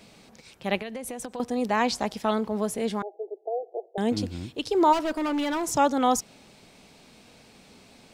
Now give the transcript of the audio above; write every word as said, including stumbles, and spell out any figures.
Quero agradecer essa oportunidade de estar aqui falando com vocês de um assunto tão importante uhum. e que move a economia não só do nosso